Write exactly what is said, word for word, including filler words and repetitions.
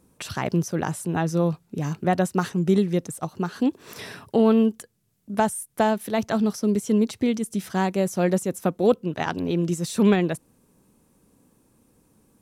schreiben zu lassen. Also ja, wer das machen will, wird es auch machen. Und was da vielleicht auch noch so ein bisschen mitspielt, ist die Frage, soll das jetzt verboten werden, eben dieses Schummeln, das